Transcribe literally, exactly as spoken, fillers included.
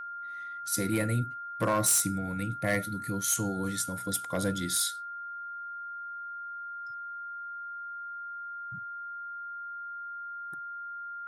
Seria nem próximo, nem perto do que eu sou hoje se não fosse por causa disso.